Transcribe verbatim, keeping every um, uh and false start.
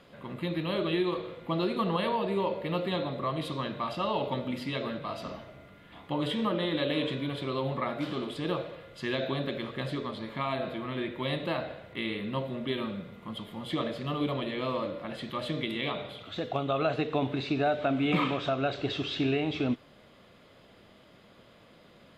con gente nueva. Yo digo, cuando digo nuevo, digo que no tenga compromiso con el pasado o complicidad con el pasado. Porque si uno lee la ley ochenta y uno cero dos un ratito, Lucero, se da cuenta que los que han sido concejales en los tribunales de cuentas eh, no cumplieron con sus funciones, si no, no hubiéramos llegado a la situación que llegamos. O sea, cuando hablas de complicidad también vos hablas que su silencio